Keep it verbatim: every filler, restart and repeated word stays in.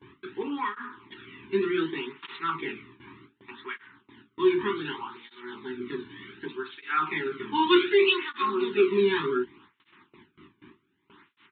Or in the real thing. No, I'm kidding. I swear. Well, you're probably not watching the real thing because because we're okay. Let's go. Well, we're speaking about the Outward.